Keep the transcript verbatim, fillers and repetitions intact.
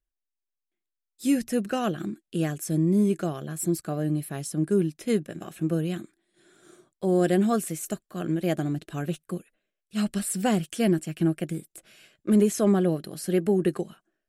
YouTube-galan är alltså en ny gala som ska vara ungefär som Guldtuben var från början. Och den hålls i Stockholm redan om ett par veckor. Jag hoppas verkligen att jag kan åka dit. Men det är sommarlov då, så det borde gå.